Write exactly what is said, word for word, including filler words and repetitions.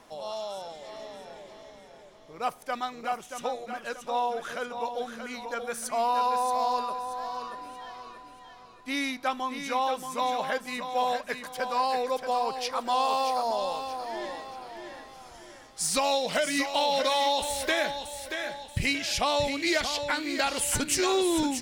رفتم اندر صومعه داخل به امید وصال، دیدم آنجا زاهدی با اقتدار و با کمال، ظاهری آراسته پیشانیش اندر سجود،